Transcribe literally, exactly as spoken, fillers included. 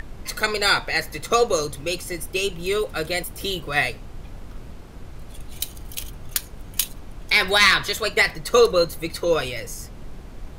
coming up as the Towboat makes its debut against Tigre. And wow, just like that, the Towboat's victorious.